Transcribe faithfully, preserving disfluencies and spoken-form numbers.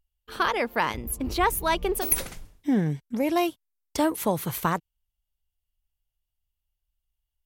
Hotter friends. And just like and some... Hmm, really? Don't fall for fad